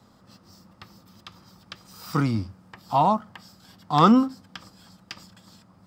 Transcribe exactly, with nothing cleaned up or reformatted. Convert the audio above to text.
free or